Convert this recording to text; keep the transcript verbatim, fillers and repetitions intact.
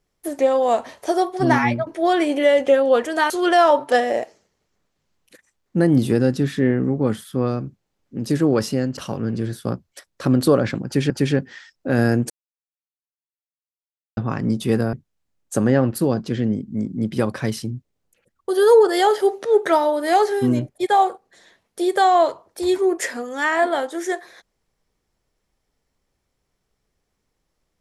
死给我，他都不拿一个嗯，玻璃杯给我，就拿塑料杯。那你觉得就是如果说，嗯就是我先讨论，就是说他们做了什么，就是嗯、怎么样做，就是你你你比较开心。我觉得我的要求不高，我的要求已经嗯低到低到低入尘埃了。就是